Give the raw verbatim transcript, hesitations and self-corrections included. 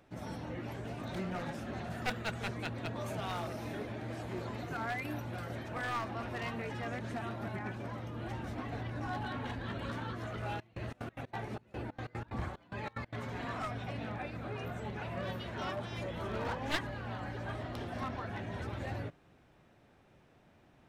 Sorry, we're all bumping into each other because I don't think